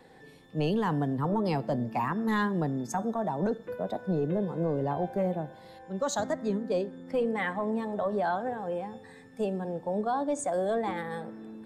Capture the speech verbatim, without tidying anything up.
Miễn là mình không có nghèo tình cảm ha, mình sống có đạo đức, có trách nhiệm với mọi người là ok rồi. Mình có sở thích gì không chị? Khi mà hôn nhân đổ vỡ rồi á thì mình cũng có cái sự là